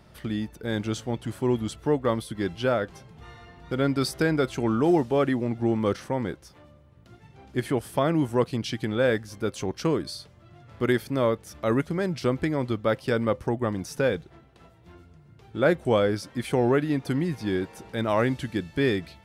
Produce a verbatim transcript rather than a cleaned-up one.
fleet and just want to follow those programs to get jacked, then understand that your lower body won't grow much from it. If you're fine with rocking chicken legs, that's your choice. But if not, I recommend jumping on the Baki-Hanma program instead. Likewise, if you're already intermediate and are in to get big,